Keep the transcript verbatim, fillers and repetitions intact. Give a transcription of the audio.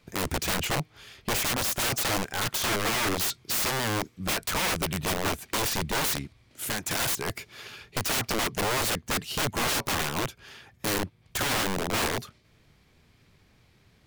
in potential. He shared his thoughts on Axl Rose singing that tour that he did with A C D C. Fantastic. He talked about the music that he grew up around and touring the world.